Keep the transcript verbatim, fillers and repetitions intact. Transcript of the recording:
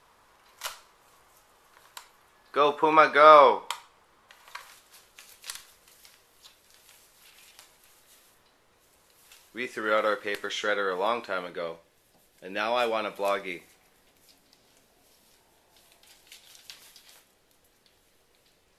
Go, Puma, go! We threw out our paper shredder a long time ago, and now I want a Vloggie.